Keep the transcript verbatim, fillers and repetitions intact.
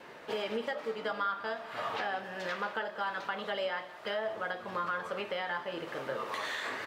மிக துரிதமாக மக்களுக்கான பணிகளை ஆற்ற வடக்கு மாகாண சபை தயாராக இருக்கின்றது.